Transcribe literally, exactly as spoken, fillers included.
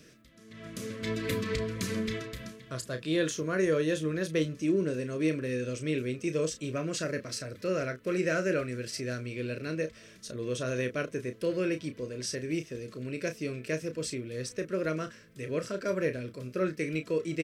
Hasta aquí el sumario. Hoy es lunes veintiuno de noviembre de dos mil veintidós y vamos a repasar toda la actualidad de la Universidad Miguel Hernández. Saludos de parte de todo el equipo del Servicio de Comunicación que hace posible este programa, de Borja Cabrera al control técnico y de